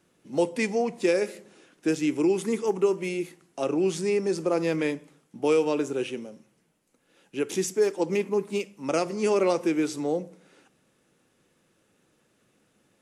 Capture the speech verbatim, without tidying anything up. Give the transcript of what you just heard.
motivů těch, kteří v různých obdobích a různými zbraněmi bojovali s režimem. Že přispěje k odmítnutí mravního relativismu